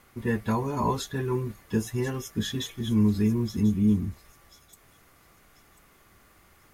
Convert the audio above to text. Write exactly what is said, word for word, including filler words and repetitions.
und der Dauerausstellung des Heeresgeschichtlichen Museums in Wien.